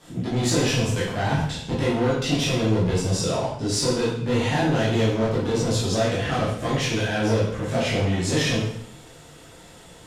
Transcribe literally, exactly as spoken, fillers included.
the musicians the craft, but they weren't teaching them the business at all. So that they had an idea of what the business was like and how to function as a professional musician,